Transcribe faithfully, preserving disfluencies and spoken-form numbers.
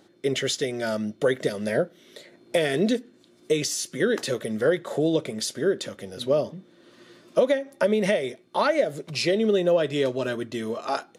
interesting um, breakdown there. And a spirit token, very cool looking spirit token as well. Okay, I mean, hey, I have genuinely no idea what I would do. Uh,